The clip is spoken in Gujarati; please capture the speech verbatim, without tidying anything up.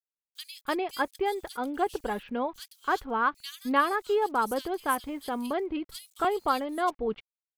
અને અત્યંત અંગત પ્રશ્નો અથવા નાણાકીય બાબતો સાથે સંબંધિત કંઈ પણ ન પૂછવું.